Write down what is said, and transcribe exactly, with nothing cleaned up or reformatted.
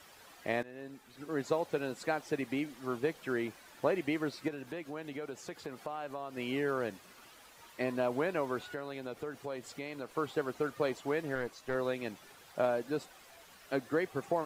And it resulted in a Scott City Beaver victory. Lady Beavers get a big win to go to six and five on the year and and uh, win over Sterling in the third place game, their first ever third place win here at Sterling, and uh, just a great performance.